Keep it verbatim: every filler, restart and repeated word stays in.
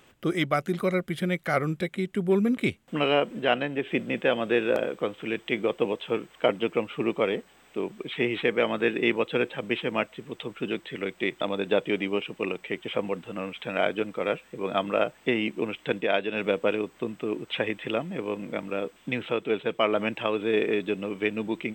তো এই বাতিল করার পিছনে কারণটা কি একটু বলবেন কি? আপনারা জানেন যে সিডনিতে আমাদের কনসুলেটটি গত বছর কার্যক্রম শুরু করে। তো সেই হিসেবে আমাদের এই বছরের ছাব্বিশে মার্চ প্রথম সুযোগ ছিল একটি আমাদের জাতীয় দিবস উপলক্ষে একটি সম্বর্ধনা অনুষ্ঠানের আয়োজন করার, এবং আমরা এই অনুষ্ঠানটি আয়োজনের ব্যাপারে অত্যন্ত উৎসাহী ছিলাম এবং আমরা নিউ সাউথ ওয়েলসের পার্লামেন্ট হাউসে এর জন্য ভেন্যু বুকিং